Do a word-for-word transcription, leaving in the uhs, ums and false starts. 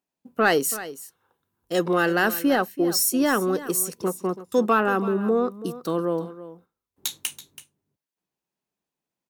Price. Ẹ̀bùn àlàáfíà kò sí àwọn èsì kankan tó báramu mọ́ ìtọrọ.